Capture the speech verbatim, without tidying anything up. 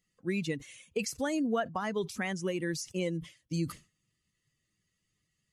region. Explain what Bible translators in the Ukraine